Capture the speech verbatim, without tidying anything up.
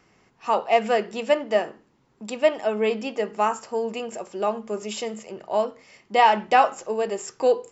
However, given the given already the vast holdings of long positions in oil, there are doubts over the scope